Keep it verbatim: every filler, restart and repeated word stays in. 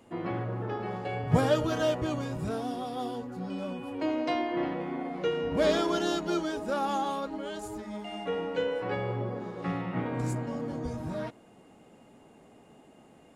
Where would I be without love? Where would I be without mercy? There's no me without.